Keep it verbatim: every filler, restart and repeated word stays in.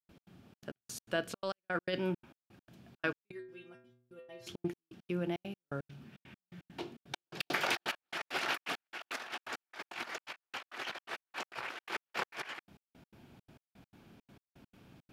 that's that's all I got written. I figured we might do a nice lengthy Q and A. Or